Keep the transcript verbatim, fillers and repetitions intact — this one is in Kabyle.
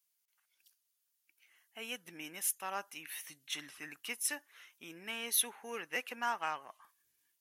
Ay administratif teǧǧel telket, yenna-as ukured ad kem-aɣeɣ.